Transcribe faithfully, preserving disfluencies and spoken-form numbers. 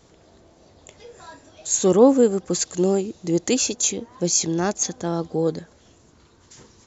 суровый выпускной две тысячи восемнадцатого года